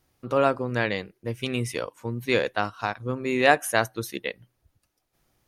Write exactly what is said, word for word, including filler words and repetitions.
Antolakundearen definizio, funtzio eta jardunbideak zehaztu ziren.